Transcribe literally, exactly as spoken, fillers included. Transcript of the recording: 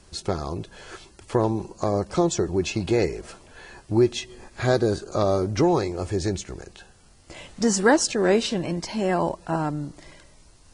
found from a concert which he gave, which had a, a drawing of his instrument. Does restoration entail um,